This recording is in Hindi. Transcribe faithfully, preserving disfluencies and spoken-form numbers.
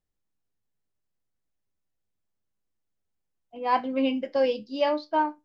यार हिंट तो एक ही है उसका।